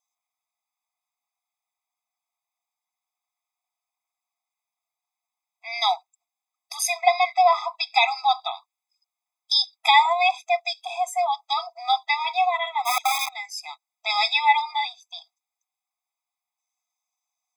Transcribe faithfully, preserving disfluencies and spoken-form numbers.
No, tú simplemente vas a picar un botón y cada vez que piques ese botón no te va a llevar a la misma dimensión, te va a llevar a una distinta.